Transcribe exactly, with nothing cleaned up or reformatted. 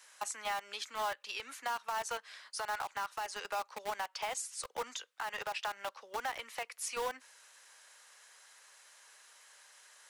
lassen ja nicht nur die Impfnachweise, sondern auch Nachweise über Corona-Tests und eine überstandene Corona-Infektion.